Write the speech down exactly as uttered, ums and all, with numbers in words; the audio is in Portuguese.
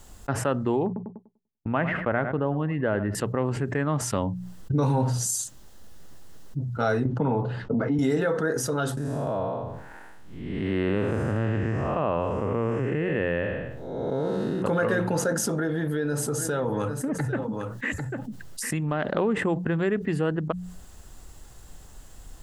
caçador mais fraco da humanidade, só pra você ter noção. Nossa. Aí pronto. E ele é o personagem. Oh. Yeah. Oh, yeah. Como é que ele consegue sobreviver nessa selva? Nessa selva? Sim, mas hoje o primeiro episódio